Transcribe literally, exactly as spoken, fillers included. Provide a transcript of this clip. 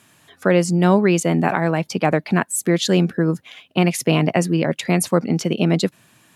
For it is no reason that our life together cannot spiritually improve and expand as we are transformed into the image of